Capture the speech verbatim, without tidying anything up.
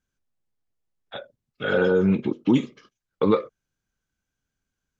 Euh, oui. Ah bah,